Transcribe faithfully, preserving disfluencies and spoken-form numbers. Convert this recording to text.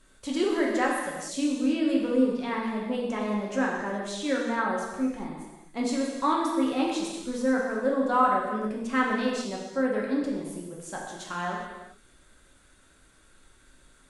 To do her justice, she really believed Anne had made Diana drunk out of sheer malice prepense, and she was honestly anxious to preserve her little daughter from the contamination of further intimacy with such a child.